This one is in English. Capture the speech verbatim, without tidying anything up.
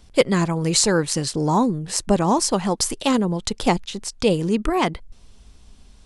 It not only serves as lungs, but also helps the animal to catch its daily bread.